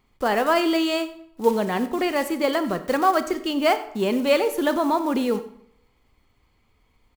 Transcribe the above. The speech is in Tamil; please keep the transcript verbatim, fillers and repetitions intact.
பரவாயில்லையே, உங்க நன்கொடை ரசீதெல்லாம் பத்திரமா வச்சிருக்கீங்க. என் வேலை சுலபமா முடியும்.